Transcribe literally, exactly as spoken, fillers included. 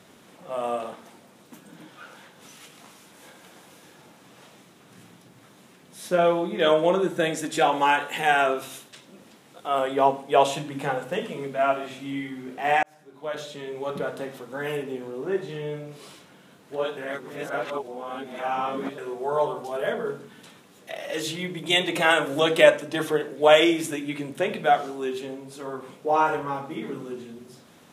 Uh, so, you know, one of the things that y'all might have, uh, y'all y'all should be kind of thinking about as you ask the question, what do I take for granted in religion? What do I hope one God into the world or whatever? As you begin to kind of look at the different ways that you can think about religions or why there might be religions,